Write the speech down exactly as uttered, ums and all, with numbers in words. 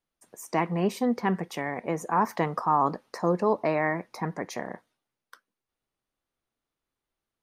Stagnation temperature is often called total air temperature.